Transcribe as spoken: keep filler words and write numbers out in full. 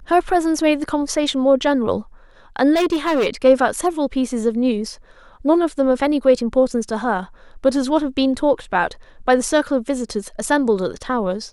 Her presence made the conversation more general, and Lady Harriet gave out several pieces of news, none of them of any great importance to her, but as what had been talked about by the circle of visitors assembled at the Towers.